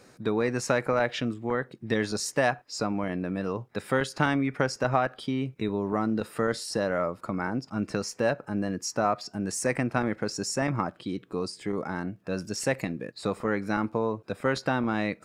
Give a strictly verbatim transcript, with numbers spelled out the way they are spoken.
The way the cycle actions work, there's a step somewhere in the middle. The first time you press the hotkey, it will run the first set of commands until step, and then it stops. And the second time you press the same hotkey, it goes through and does the second bit. So for example, the first time I